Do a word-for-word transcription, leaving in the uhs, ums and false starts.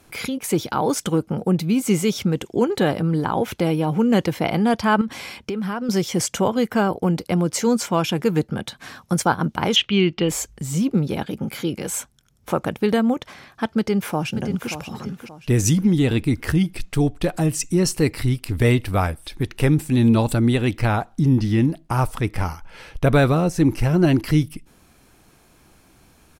Krieg sich ausdrücken und wie sie sich mitunter im Lauf der Jahrhunderte verändert haben, dem haben sich Historiker und Emotionsforscher gewidmet. Und zwar am Beispiel des Siebenjährigen Krieges. Volkert Wildermuth hat mit den Forschenden mit den gesprochen. Der Siebenjährige Krieg tobte als erster Krieg weltweit mit Kämpfen in Nordamerika, Indien, Afrika. Dabei war es im Kern ein Krieg